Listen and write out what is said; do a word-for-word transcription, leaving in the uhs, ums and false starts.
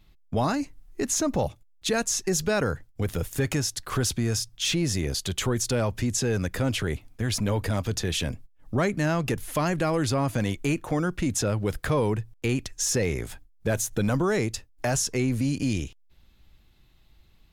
Why? It's simple. Jets is better. With the thickest, crispiest, cheesiest Detroit-style pizza in the country, there's no competition. Right now, get five dollars off any eight-corner pizza with code eight save. That's the number eight, S A V E.